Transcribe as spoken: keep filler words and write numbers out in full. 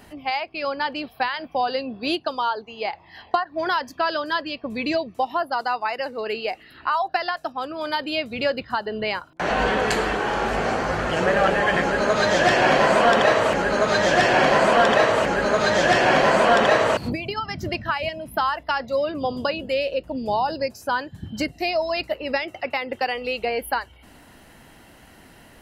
है कि उन्हां दी फैन फॉलोइंग भी कमाल दी है, पर हुण अजकल उन्हां दी एक वीडियो बहुत ज़्यादा वायरल हो रही है। आओ पहला तुहानू उन्हां दी ये वीडियो दिखा दिंदे हां। वीडियो विच दिखाए अनुसार काजोल मुंबई दे एक मॉल विच सन, जिथे वो एक इवेंट अटेंड करन लई गए सन।